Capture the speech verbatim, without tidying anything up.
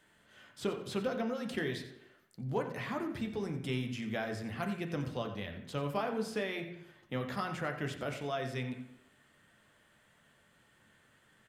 So, so Doug, I'm really curious. What, how do people engage you guys, and how do you get them plugged in? So if I was, say, you know, a contractor specializing